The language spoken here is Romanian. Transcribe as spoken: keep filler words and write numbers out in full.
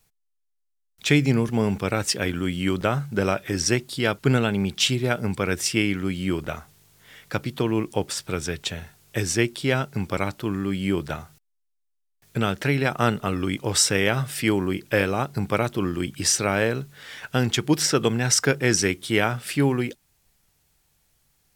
Cei din urmă împărați ai lui Iuda, de la Ezechia până la nimicirea împărăției lui Iuda. Capitolul optsprezece. Ezechia, împăratul lui Iuda. În al treilea an al lui Osea, fiul lui Ela, împăratul lui Israel, a început să domnească Ezechia, fiul lui